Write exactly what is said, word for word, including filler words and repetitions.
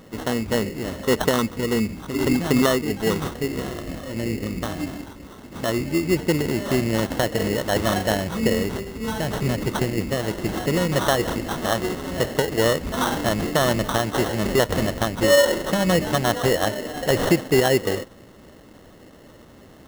Hey, hey, yeah. Go down telling some, some local boys. Yeah, amazing. So you just a little junior academy that they run downstairs. Just an opportunity services to learn the basic stuff, the footwork, and throwing the punches and blocking the punches. When they come up here, they should be able